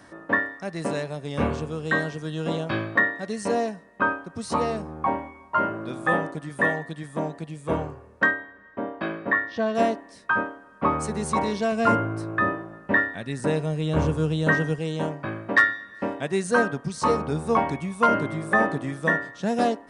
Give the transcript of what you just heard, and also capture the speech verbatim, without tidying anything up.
Un désert, un rien, je veux rien, je veux du rien. Un désert de poussière, de vent, que du vent, que du vent, que du vent. J'arrête, c'est décidé, j'arrête. Un désert, un rien, je veux rien, je veux rien. Un désert de poussière, de vent, que du vent, que du vent, que du vent. J'arrête,